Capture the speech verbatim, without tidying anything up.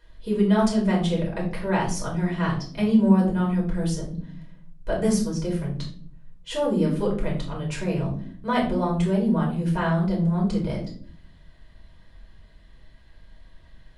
He would not have ventured a caress on her hat any more than on her person, but this was different. Surely a footprint on a trail might belong to any one who found and wanted it.